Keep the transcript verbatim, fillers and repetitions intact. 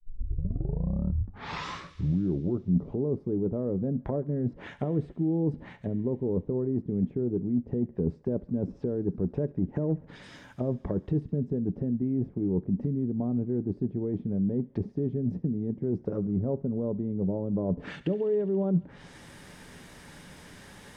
We are working closely with our event partners, our schools, and local authorities to ensure that we take the steps necessary to protect the health of participants and attendees. We will continue to monitor the situation and make decisions in the interest of the health and well-being of all involved. Don't worry, everyone.